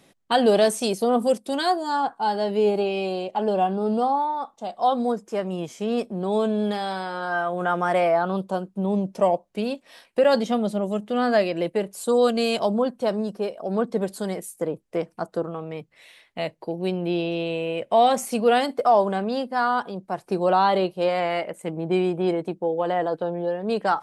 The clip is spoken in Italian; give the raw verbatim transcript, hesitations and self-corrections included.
Allora, sì, sono fortunata ad avere... Allora, non ho... Cioè, ho molti amici, non eh, una marea, non, tan- non troppi, però diciamo sono fortunata che le persone... Ho molte amiche, ho molte persone strette attorno a me. Ecco, quindi ho sicuramente... Ho un'amica in particolare che è, se mi devi dire tipo qual è la tua migliore amica,